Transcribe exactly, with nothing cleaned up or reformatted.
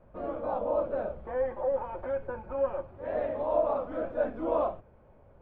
Bürgerhose! Game over für Zensur! Game over für Zensur!